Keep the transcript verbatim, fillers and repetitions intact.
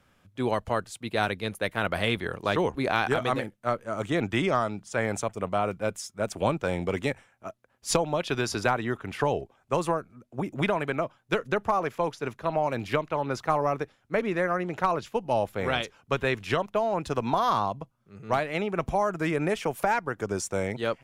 do our part to speak out against that kind of behavior. Like sure. we, I, yeah, I mean, I mean uh, again, Deion saying something about it, that's that's one thing. But again, uh, so much of this is out of your control. Those weren't, we, we don't even know. They're, they're probably folks that have come on and jumped on this Colorado thing. Maybe they aren't even college football fans, right. but they've jumped on to the mob, mm-hmm. right, and even a part of the initial fabric of this thing. Yep.